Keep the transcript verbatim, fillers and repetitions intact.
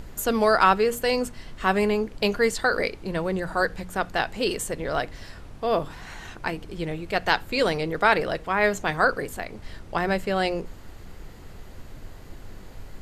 Some more obvious things, having an increased heart rate, you know, when your heart picks up that pace and you're like, oh, I, you know, you get that feeling in your body, like, why is my heart racing? Why am I feeling